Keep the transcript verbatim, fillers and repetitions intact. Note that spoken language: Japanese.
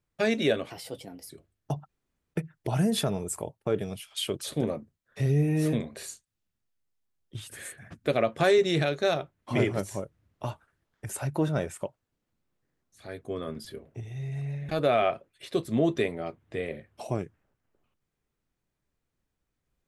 パエリアの発祥地なんですよ。あ、え、バレンシアなんですか？パエリアの発祥地って。そうなん、そうへえ、なんです。いいですね。だからパエリアがはい名物。はいはい。あ、え、最高じゃないですか。最高なんですよ。ええただ、一つ盲点があって、はい。